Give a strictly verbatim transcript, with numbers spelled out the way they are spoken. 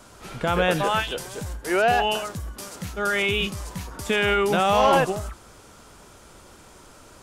Coming. Five, four, three, two, no. one.